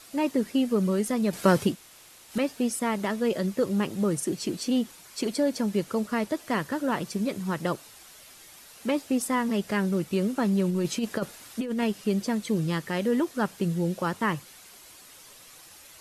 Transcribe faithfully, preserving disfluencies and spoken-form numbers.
Ngay từ khi vừa mới gia nhập vào thị Betvisa đã gây ấn tượng mạnh bởi sự chịu chi, chịu chơi trong việc công khai tất cả các loại chứng nhận hoạt động. Betvisa ngày càng nổi tiếng và nhiều người truy cập, điều này khiến trang chủ nhà cái đôi lúc gặp tình huống quá tải.